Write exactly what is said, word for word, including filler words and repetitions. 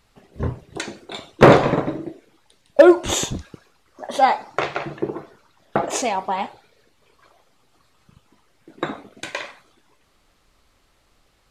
Oops! That's that. Let's see how bad.